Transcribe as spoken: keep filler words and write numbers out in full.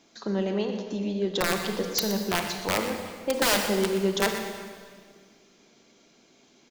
con elementi di videogiochi d'azione platform ed opere di videogiochi